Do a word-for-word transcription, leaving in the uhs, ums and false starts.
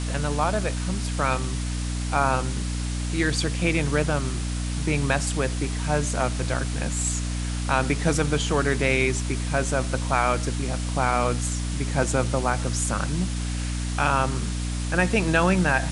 And a lot of it comes from um, your circadian rhythm being messed with because of the darkness, um, because of the shorter days, because of the clouds, if you have clouds, because of the lack of sun. Um, and I think knowing that